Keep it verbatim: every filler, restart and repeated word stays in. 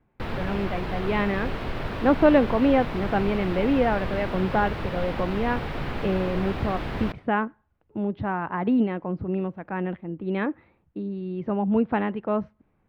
gastronómica italiana, no solo en comida, sino también en bebida. Ahora te voy a contar, pero de comida, eh, mucho pizza, mucha harina consumimos acá en Argentina y somos muy fanáticos